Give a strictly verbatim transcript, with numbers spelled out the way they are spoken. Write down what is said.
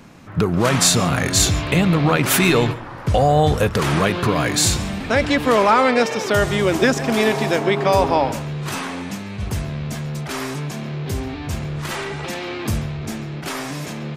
The right size and the right feel, all at the right price. Thank you for allowing us to serve you in this community that we call home.